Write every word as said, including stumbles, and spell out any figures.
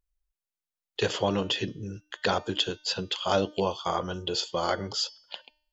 Der vorne und hinten gegabelte Zentralrohrrahmen des Wagens